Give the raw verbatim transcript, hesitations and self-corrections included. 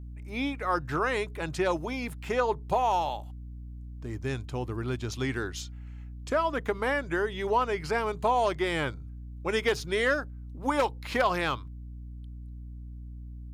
eat or drink until we've killed Paul." They then told the religious leaders, "Tell the commander you want to examine Paul again. When he gets near, we'll kill him."